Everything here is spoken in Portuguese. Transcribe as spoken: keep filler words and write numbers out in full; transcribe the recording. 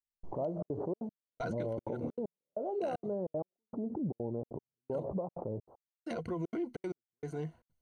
Quase que foi? Quase que foi, né? É legal, né? É um curso muito bom, né? Eu gosto bastante. É, o problema é o emprego depois, né?